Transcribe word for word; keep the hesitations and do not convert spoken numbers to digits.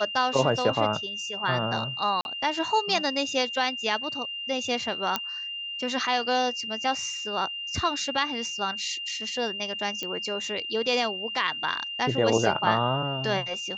我倒是都是挺喜欢的，嗯，嗯但是后面的那些专辑啊，不同那些什么，就是还有个什么叫死亡唱诗班还是死亡诗诗社的那个专辑，我就是有点点无感吧，但是我喜欢，啊、对，喜